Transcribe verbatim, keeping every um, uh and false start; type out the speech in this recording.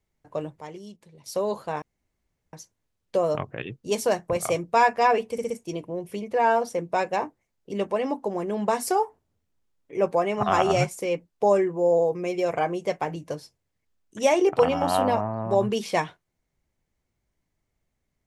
con los palitos, las hojas, todo. Ok. Y eso después se Wow. empaca, ¿viste? Tiene como un filtrado, se empaca y lo ponemos como en un vaso, lo ponemos ahí a Ah, ese polvo medio ramita de palitos. Y ahí le ponemos una ah, bombilla.